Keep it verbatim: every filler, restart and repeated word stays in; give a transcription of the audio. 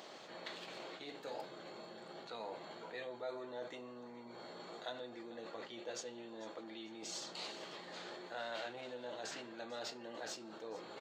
Ito. Ito. Pero bago natin, ano, hindi ko nagpakita sa inyo na paglinis. Uh, ano yun na ng asin, lamasin ng asin to.